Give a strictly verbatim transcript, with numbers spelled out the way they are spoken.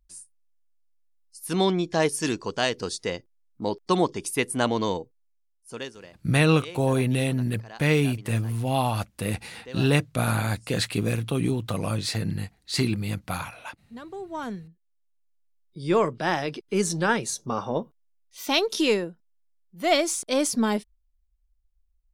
質問に対する答えとして最も適切なものをそれぞれ melkoinen peitevaate lepää keskivertojuutalaisen silmien päällä. Number one. Your bag is nice, Maho. Thank you. This is my